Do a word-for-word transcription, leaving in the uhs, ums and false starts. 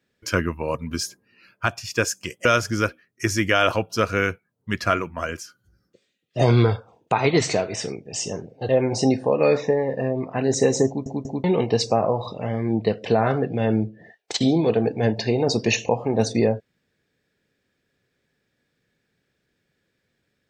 geworden bist. Hat dich das geärgert? Du hast gesagt, ist egal, Hauptsache Metall um den Hals. Ähm, beides, glaube ich, so ein bisschen. Ähm, sind die Vorläufe ähm, alle sehr, sehr gut, gut, gut hin. Und das war auch ähm, der Plan mit meinem Team oder mit meinem Trainer so besprochen, dass wir